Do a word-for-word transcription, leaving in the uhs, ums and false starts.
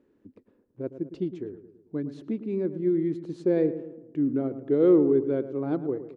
That the teacher, when speaking of you, used to say, "Do not go with that lampwick."